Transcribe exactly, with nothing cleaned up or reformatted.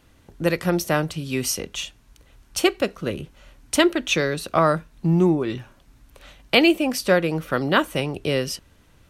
that it comes down to usage. Typically, temperatures are null. Anything starting from nothing is